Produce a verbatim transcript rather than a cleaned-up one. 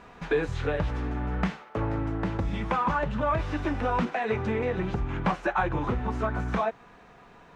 ist recht. Die Wahrheit leuchtet im blauen L E D-Licht, was der Algorithmus sagt, das treibt.